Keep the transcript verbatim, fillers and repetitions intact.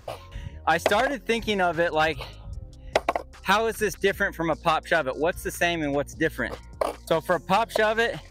I started thinking of it like, how is this different from a pop shove it? What's the same and what's different? So for a pop shove it,